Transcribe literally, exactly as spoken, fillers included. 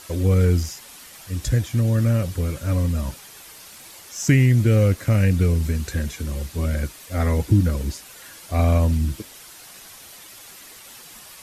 was intentional or not, but I don't know. Seemed uh, kind of intentional, but I don't. Who knows? Um,